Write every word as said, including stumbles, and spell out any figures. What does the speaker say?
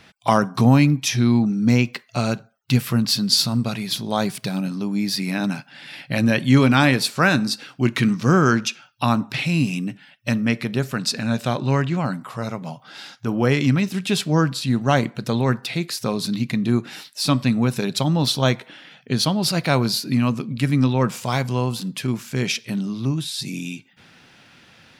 are going to make a difference in somebody's life down in Louisiana, and that you and I as friends would converge on pain and make a difference. And I thought, Lord, you are incredible. The way, you mean, they're just words you write, but the Lord takes those and he can do something with it. It's almost like, it's almost like I was, you know, giving the Lord five loaves and two fish, and Lucy